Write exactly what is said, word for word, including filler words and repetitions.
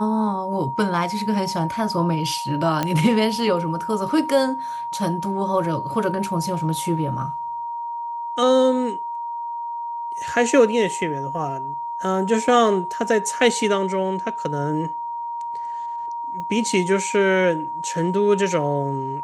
哦，我本来就是个很喜欢探索美食的。你那边是有什么特色？会跟成都或者或者跟重庆有什么区别吗？嗯，还是有一点点区别的话，嗯，就像它在菜系当中，它可能比起就是成都这种